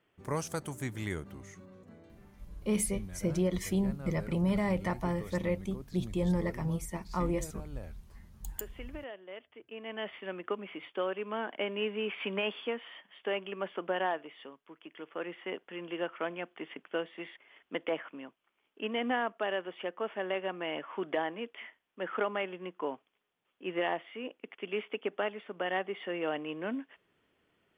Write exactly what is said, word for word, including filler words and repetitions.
πρόσφατο βιβλίο τους. Ese sería el fin de la primera etapa de Ferretti vistiendo la camisa auriazul. Το Silver Alert είναι ένα αστυνομικό μυθιστόρημα εν είδη συνέχειας στο έγκλημα στον Παράδεισο που κυκλοφόρησε πριν λίγα χρόνια από τις εκδόσεις Μετέχμιο. Είναι ένα παραδοσιακό, θα λέγαμε, whodunit με χρώμα ελληνικό. Η δράση εκτιλήσεται και πάλι στον Παράδεισο Ιωαννίνων